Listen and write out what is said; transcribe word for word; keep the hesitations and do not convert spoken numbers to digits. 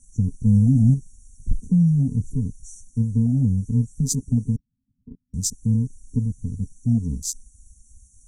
set by law, peculiar effects in the lives of physical beings and democratic leaders.